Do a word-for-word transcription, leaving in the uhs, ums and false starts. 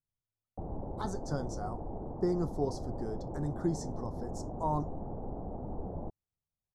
As it turns out, being a force for good and increasing profits aren't